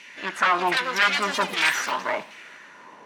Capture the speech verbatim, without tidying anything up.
It's all individuals of muscle, right?